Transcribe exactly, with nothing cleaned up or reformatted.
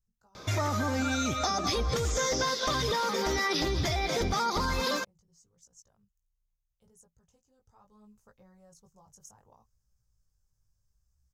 into the sewer system. It is a particular problem for areas with lots of sidewalk.